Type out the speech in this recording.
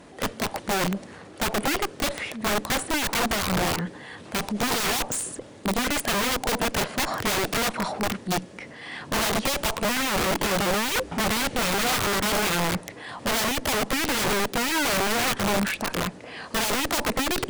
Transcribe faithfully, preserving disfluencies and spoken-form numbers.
التقبيل. تقبيل الطفل بينقسم لأربع أنواع. تقبيل الرأس يورث عنه قدرة الفخر، يعني أنا فخور بيك. وبعد كده تقبيل العينين وده معناه أنا راضي عنك. وبعدين تقبيل العينتين معناه أنا مشتاق لك. وبعدين تقبيل